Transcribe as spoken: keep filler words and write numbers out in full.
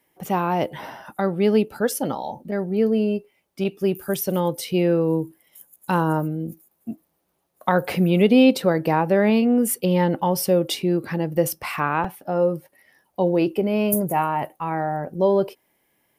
that are really personal. They're really deeply personal to um, our community, to our gatherings, and also to kind of this path of awakening that our Lola